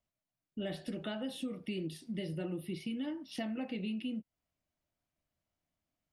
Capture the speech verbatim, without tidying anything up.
Les trucades sortints des de l'oficina sembla que vinguin...